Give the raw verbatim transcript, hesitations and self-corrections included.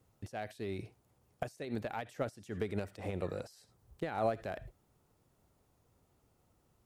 It's actually a statement that I trust that you're big enough to handle this. Yeah, I like that.